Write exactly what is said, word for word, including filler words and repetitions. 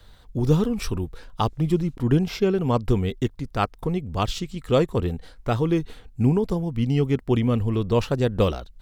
উদাহরণস্বরূপ, আপনি যদি প্রুডেনশিয়ালের মাধ্যমে একটি তাৎক্ষণিক বার্ষিকী ক্রয় করেন, তাহলে ন্যূনতম বিনিয়োগের পরিমাণ হল দশ হাজার ডলার।